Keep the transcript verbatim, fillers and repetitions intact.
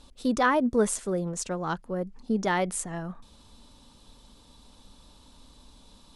He died blissfully, Mister Lockwood. He died so.